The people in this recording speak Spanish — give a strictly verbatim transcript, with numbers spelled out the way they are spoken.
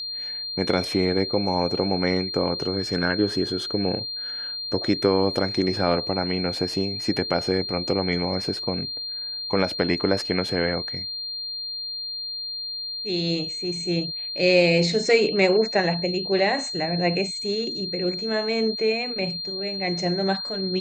me transfiere como a otro momento, a otros escenarios y eso es como un poquito tranquilizador para mí. No sé si, si te pase de pronto lo mismo a veces con, con las películas que uno se ve o qué. Sí, sí, sí. Eh, yo soy, me gustan las películas, la verdad que sí, y pero últimamente me estuve enganchando más con